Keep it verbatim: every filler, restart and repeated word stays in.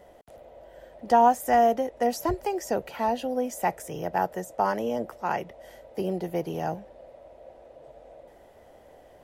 Daw said, "There's something so casually sexy about this Bonnie and Clyde themed video."